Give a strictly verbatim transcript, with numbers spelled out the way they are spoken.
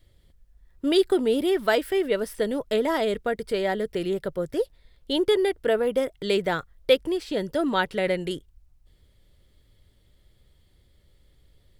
మీకు మీరే wi fi వ్యవస్థను ఎలా ఏర్పాటు చేయాలో తెలియకపోతే, ఇంటర్నెట్ ప్రొవైడర్ లేదా టెక్నీషియన్తో మాట్లాడండి.